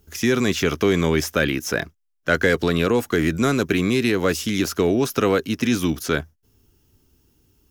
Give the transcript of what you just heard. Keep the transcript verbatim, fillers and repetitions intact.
к северной чертой новой столицы. Такая планировка видна на примере Васильевского острова и Трезубца.